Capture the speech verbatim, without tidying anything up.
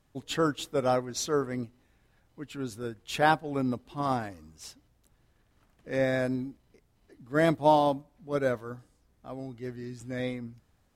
church that I was serving, which was the Chapel in the Pines. And Grandpa, whatever, I won't give you his name,